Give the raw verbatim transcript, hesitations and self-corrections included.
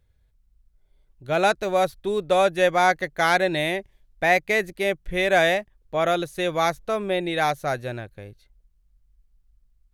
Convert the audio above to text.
गलत वस्तु दऽ जयबाक कारणेँ पैकेजकेँ फेरय पड़ल से वास्तवमे निराशाजनक अछि।